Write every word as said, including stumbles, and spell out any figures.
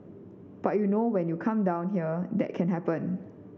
but you know when you come down here that can happen